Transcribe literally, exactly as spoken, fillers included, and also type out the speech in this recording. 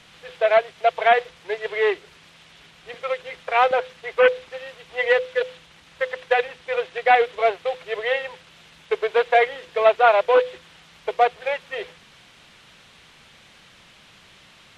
и старались направить на евреев. И в других странах приходится видеть нередко, что капиталисты разжигают вражду к евреям, чтобы засорить глаза рабочих, чтобы отвлечь их.